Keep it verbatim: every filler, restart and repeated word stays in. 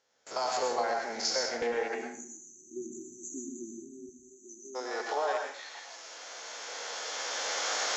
I feel like in the secondary, really a play.